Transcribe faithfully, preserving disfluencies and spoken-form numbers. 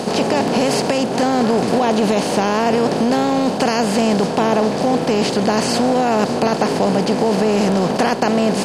Fica respeitando o adversário, não trazendo para o contexto da sua plataforma de governo tratamentos